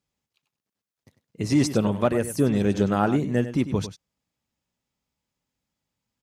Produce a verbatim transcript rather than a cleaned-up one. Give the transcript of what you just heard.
Esistono variazioni regionali nel tipo